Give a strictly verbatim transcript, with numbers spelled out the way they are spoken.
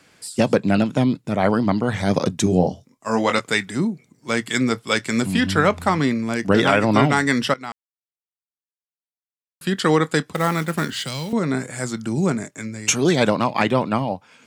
Yeah, but none of them that I remember have a dual. Or what if they do? Like in the like in the future, mm. upcoming, like right, not, I don't they're know. They're not getting shut down. Future, what if they put on a different show and it has a dual in it? And they truly, I don't know. I don't know.